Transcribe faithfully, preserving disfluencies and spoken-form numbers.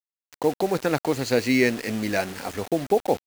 ¿Cómo están las cosas allí en, en Milán? ¿Aflojó un poco?